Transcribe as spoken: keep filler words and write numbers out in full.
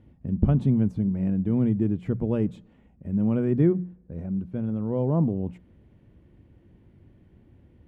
and punching Vince McMahon and doing what he did to Triple H. And then what do they do? They have him defending the Royal Rumble.